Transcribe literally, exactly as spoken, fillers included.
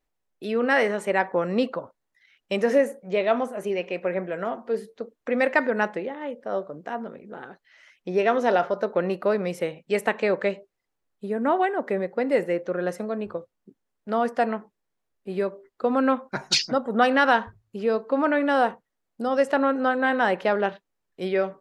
y una de esas era con Nico. Entonces llegamos así de que, por ejemplo, ¿no? Pues tu primer campeonato, y ya he estado contándome, y, y llegamos a la foto con Nico y me dice, ¿y esta qué o qué? Y yo, no, bueno, que me cuentes de tu relación con Nico. No, esta no. Y yo, ¿cómo no? No, pues no hay nada. Y yo, ¿cómo no hay nada? No, de esta no, no, no hay nada de qué hablar. Y yo,